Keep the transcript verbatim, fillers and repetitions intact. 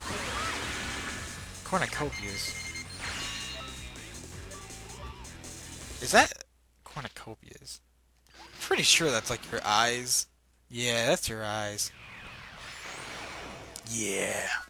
Cornucopias. Is that cornucopias? Pretty sure that's like your eyes. Yeah, that's your eyes. Yeah.